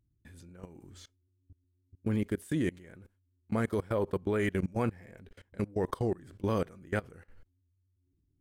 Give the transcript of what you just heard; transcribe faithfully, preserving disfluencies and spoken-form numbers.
his nose. When he could see again, Michael held the blade in one hand and wore Corey's blood on the other.